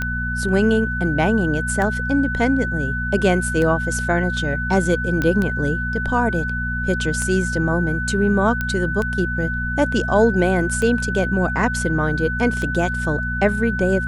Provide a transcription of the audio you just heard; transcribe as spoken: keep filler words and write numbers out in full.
swinging and banging itself independently against the office furniture as it indignantly departed. Pitcher seized a moment to remark to the bookkeeper that the old man seemed to get more absent-minded and forgetful every day of